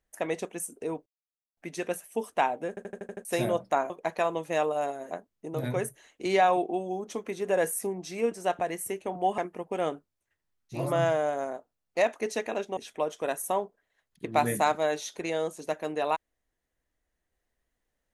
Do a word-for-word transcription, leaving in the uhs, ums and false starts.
basicamente eu, preciso, eu pedia pra ser furtada, sem certo. notar aquela novela e não é. coisa. E a, o, o último pedido era: se um dia eu desaparecer, que eu morra me procurando. Tinha uma. É porque tinha aquelas novelas Explode Coração, que passava as crianças da Candelária.